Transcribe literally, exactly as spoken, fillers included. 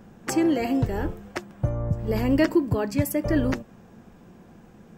লেহেঙ্গা লেহেঙ্গা খুব গর্জিয়াস একটা লুক